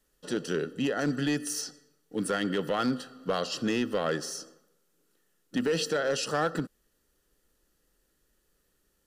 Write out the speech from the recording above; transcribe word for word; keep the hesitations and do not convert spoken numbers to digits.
wie ein Blitz, und sein Gewand war schneeweiß. Die Wächter erschraken